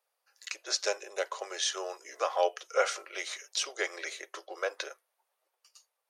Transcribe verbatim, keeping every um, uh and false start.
Gibt es denn in der Kommission überhaupt öffentlich zugängliche Dokumente?